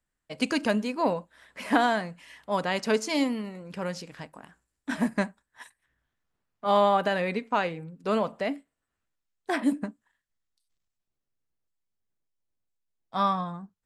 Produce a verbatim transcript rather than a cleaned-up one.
네, 뒤끝 견디고 그냥 어 나의 절친 결혼식에 갈 거야. 어 나는 의리파임. 너는 어때? 어.